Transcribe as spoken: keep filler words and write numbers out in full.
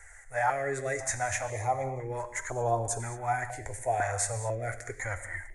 The hour is late and I shall be having the watch come along to know why I keep a fire so long after the curfew.